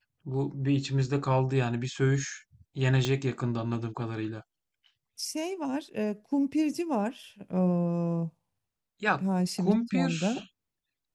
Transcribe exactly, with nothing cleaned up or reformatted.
Bu bir içimizde kaldı yani bir söğüş yenecek yakında anladığım kadarıyla. Şey var, e, kumpirci var. Ee, Ya Haşim kumpir Sultan'da.